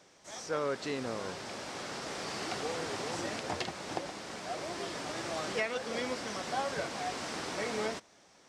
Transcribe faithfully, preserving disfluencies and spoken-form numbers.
So Gino. Ya no tuvimos que matarla.